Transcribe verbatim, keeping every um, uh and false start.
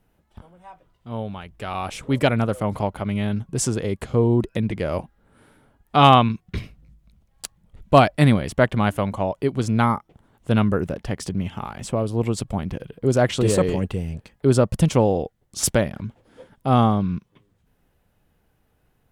Tell them what happened. Oh my gosh. We've got another phone call coming in. This is a Code Indigo. Um, but anyways, back to my phone call. It was not the number that texted me hi, so I was a little disappointed. It was actually disappointing. A, it was a potential spam. Um,